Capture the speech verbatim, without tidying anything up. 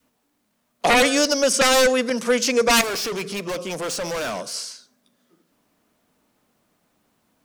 Are you the Messiah we've been preaching about, or should we keep looking for someone else?